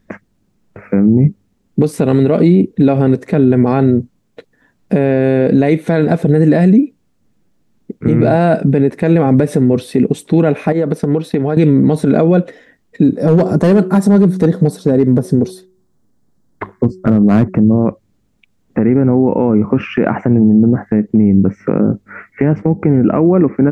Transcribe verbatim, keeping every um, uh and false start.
فاهمني؟ بص انا من رايي لو هنتكلم عن آه لعيب فعلا قفل النادي الاهلي، امم. يبقى بنتكلم عن باسم مرسي الاسطوره الحيه. باسم مرسي مهاجم مصر الاول، ال- هو تقريبا احسن مهاجم في تاريخ مصر تقريبا باسم مرسي. بص انا معاك ان هو تقريبا هو اه يخش احسن من ضمن احسن اتنين، بس آه، في ناس ممكن الاول وفي